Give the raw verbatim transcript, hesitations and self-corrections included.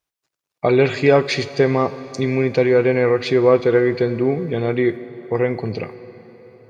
Alergiak sistema immunitarioaren erreakzio bat eragiten du janari horren kontra.